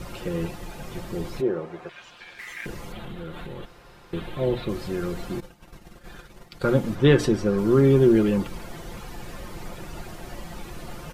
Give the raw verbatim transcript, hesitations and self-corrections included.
k equals zero, because therefore it's also zero here. So I think this is a really, really important